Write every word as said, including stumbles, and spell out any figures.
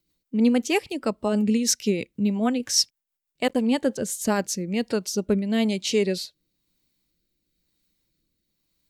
Мнемотехника, по-английски mnemonics, это метод ассоциации, метод запоминания через